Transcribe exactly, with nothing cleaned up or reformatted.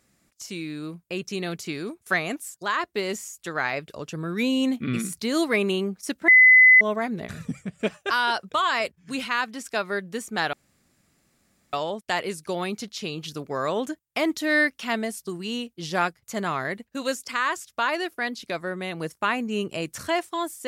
to eighteen oh two, France, lapis-derived ultramarine mm. is still reigning supreme. Well, rhyme there. uh, but we have discovered this metal that is going to change the world. Enter chemist Louis-Jacques Thenard, who was tasked by the French government with finding a très français